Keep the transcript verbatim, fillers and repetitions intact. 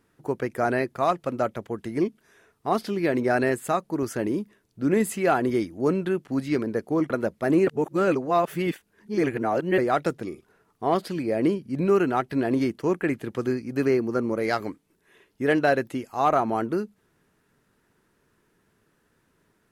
கோப்பைக்கான கால்பந்தாட்ட போட்டியில் ஆஸ்திரேலிய அணியான சாக்குருஸ் அணி துனேசியா அணியை ஒன்று பூஜ்ஜியம் என்ற கோல் கடந்த பனீர் ஆட்டத்தில் ஆஸ்திரேலிய அணி இன்னொரு நாட்டின் அணியை தோற்கடித்திருப்பது இதுவே முதன்முறையாகும். இரண்டாயிரத்தி ஆறாம் ஆண்டு